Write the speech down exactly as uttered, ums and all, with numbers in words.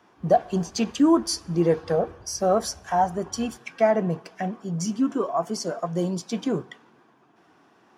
The Institute's Director serves as the Chief Academic and Executive Officer of the Institute.